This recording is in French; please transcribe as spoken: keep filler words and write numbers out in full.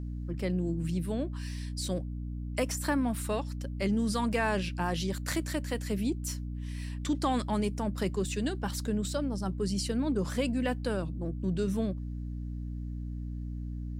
dans lesquelles nous vivons sont extrêmement fortes. Elles nous engagent à agir très, très, très, très vite, tout en, en étant précautionneux parce que nous sommes dans un positionnement de régulateur. Donc, nous devons